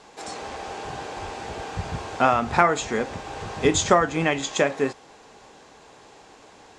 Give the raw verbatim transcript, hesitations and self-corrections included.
um, power strip. It's charging. I just checked this.